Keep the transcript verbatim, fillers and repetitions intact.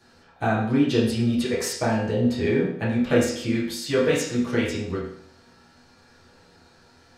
um, regions you need to expand into, and you place cubes, you're basically creating room.